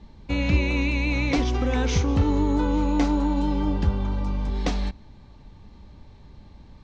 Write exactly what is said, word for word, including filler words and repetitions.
Прошу.